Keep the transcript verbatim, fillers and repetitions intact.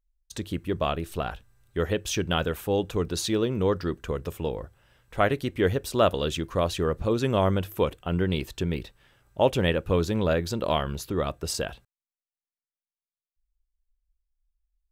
to keep your body flat. Your hips should neither fold toward the ceiling nor droop toward the floor. Try to keep your hips level as you cross your opposing arm and foot underneath to meet. Alternate opposing legs and arms throughout the set.